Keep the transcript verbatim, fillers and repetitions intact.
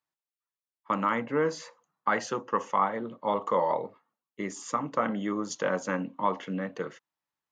Anhydrous isopropyl alcohol is sometimes used as an alternative.